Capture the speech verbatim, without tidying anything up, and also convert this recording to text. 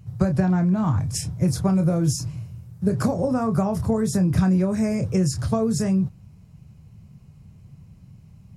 but then I'm not. It's one of those. The Ko'olau Golf Course in Kaneohe is closing